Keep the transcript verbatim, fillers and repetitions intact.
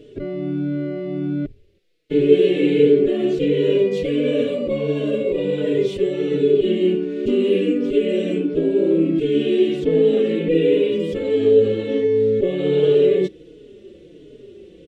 听得见千万万声音，惊天动地在云层。